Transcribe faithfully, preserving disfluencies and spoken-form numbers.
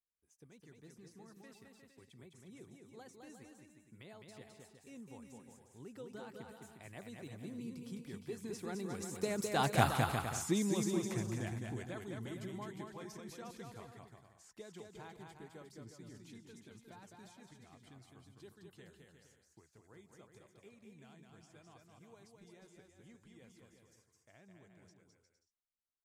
To make your business more efficient, which makes you less busy. Mail checks, invoices, legal documents, and everything you need to keep your business running with Stamps dot com. Seamlessly connect with every major marketplace and shopping company. Schedule package pickups and see your cheapest and fastest shipping options from different carriers. With the rates up to eighty-nine percent off U S P S and U P S rates. And with this